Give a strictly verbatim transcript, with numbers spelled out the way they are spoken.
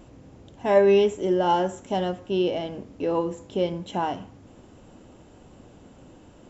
Harry's Elias Kenneth Kee and Yeo Kian Chai